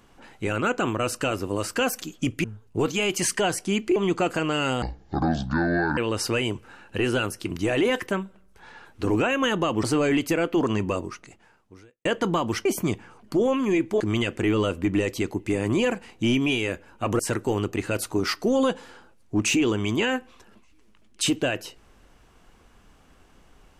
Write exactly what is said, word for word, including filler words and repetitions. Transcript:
И она там рассказывала сказки и пи... Вот я эти сказки и помню, как она разговаривала своим рязанским диалектом. Другая моя бабушка, называю литературной бабушкой, уже эта бабушка песни помню и помню. Меня привела в библиотеку «Пионер» и, имея образование церковно-приходской школы, учила меня читать